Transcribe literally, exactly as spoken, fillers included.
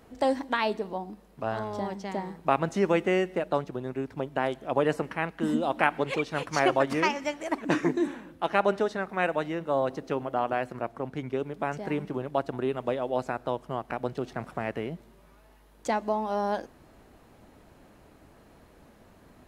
từ đài cho vòng bà bà mình chia với thế tẹt tông chỉ một những thứ mình đài ở đây sầm khăn cứ ở cặp bồn châu nam Khmer là bao nhiêu ở cặp bồn châu nam Khmer là bao nhiêuก็จะโจมมาดอได้สำหรับกรมพิงเยอะมีบ้านเตรียมจะเป็นบอลจำเรียนเอาไปเอาบอลซาโต้ขนมคาร์บอนโจชนำขมายเต๋จ่าบองเออ